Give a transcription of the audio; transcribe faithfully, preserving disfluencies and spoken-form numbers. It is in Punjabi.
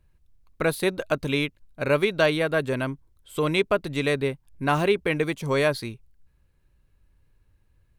ਪ੍ਰਸਿੱਧ ਅਥਲੀਟ ਰਵੀ ਦਾਹੀਆ ਦਾ ਜਨਮ ਸੋਨੀਪਤ ਜ਼ਿਲ੍ਹੇ ਦੇ ਨਾਹਰੀ ਪਿੰਡ ਵਿੱਚ ਹੋਇਆ ਸੀ।